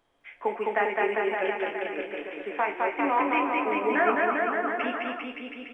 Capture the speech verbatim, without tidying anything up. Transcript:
conquistare i diritti per tutti. Si fa in questi modi una